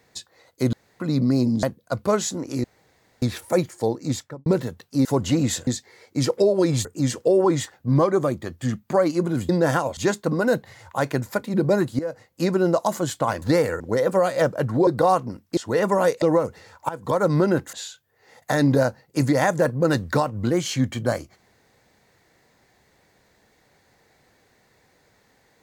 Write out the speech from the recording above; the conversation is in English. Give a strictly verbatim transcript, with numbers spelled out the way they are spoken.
It simply means that a person is, is faithful, is committed is for Jesus, is, is always is always motivated to pray, even if in the house. Just a minute, I can fit in a minute here, even in the office time, there, wherever I am, at work, garden, wherever I am on the road. I've got a minute. And uh, if you have that minute, God bless you today.